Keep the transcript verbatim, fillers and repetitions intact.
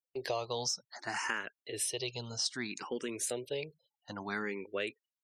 goggles and a hat is sitting in the street holding something and wearing white